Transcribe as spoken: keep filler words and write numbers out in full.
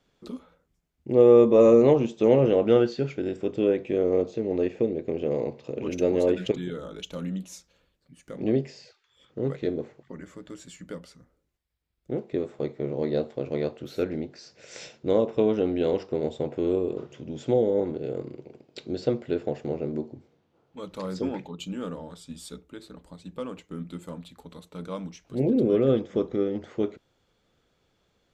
Toi? Euh, bah non, justement, là j'aimerais bien investir. Je fais des photos avec euh, tu sais, mon iPhone, mais comme j'ai un très- j'ai Moi, le je te dernier conseille iPhone. d'acheter euh, d'acheter un Lumix. C'est une super marque. Lumix? Ouais. Ok, bah, faut- Pour les photos, c'est superbe ça. ok, bah, faudrait que je regarde, faudrait que je regarde tout ça, Lumix. Non, après, ouais, j'aime bien, je commence un peu euh, tout doucement, hein, mais, euh, mais ça me plaît, franchement, j'aime beaucoup. Ouais, t'as Ça me raison, on plaît. continue. Alors, si ça te plaît, c'est le principal, hein. Tu peux même te faire un petit compte Instagram où tu postes tes Oui, trucs et voilà, une tout. fois que, une fois